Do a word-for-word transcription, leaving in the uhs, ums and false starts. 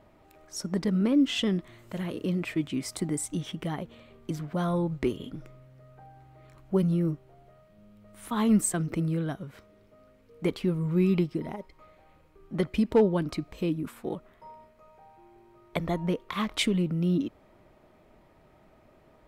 So the dimension that I introduced to this Ikigai is well-being. When you find something you love, that you're really good at, that people want to pay you for, and that they actually need,